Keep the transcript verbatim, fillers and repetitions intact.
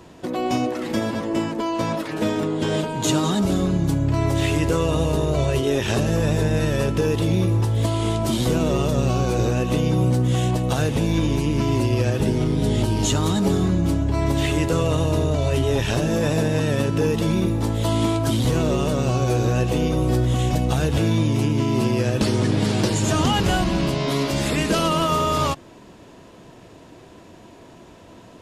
जानम फिदाए हैदरी या अली अली अली जानम फिदाए हैदरी या अली अली अली जानम फिदा।